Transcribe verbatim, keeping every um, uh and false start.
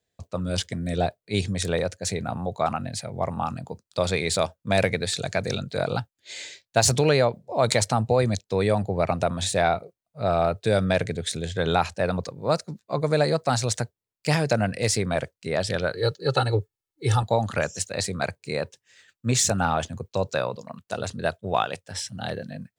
mutta myöskin niille ihmisille, jotka siinä on mukana, niin se on varmaan niin kuin tosi iso merkitys sillä kätilön työllä. Tässä tuli jo oikeastaan poimittua jonkun verran tämmöisiä ö, työn merkityksellisyyden lähteitä, mutta voitko, onko vielä jotain sellaista käytännön esimerkkiä siellä, jotain niin kuin ihan konkreettista esimerkkiä, että missä nämä olisi niin kuin toteutunut, tällaiset mitä kuvailit tässä näitä, niin